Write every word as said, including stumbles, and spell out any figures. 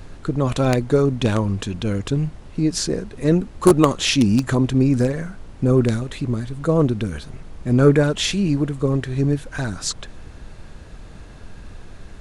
Could not I go down to Durton, he had said, and could not she come to me there? No doubt he might have gone to Durton, and no doubt she would have gone to him if asked.